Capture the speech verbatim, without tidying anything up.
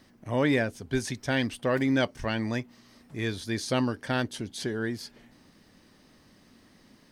Oh, yeah, it's a busy time starting up finally, is the summer concert series.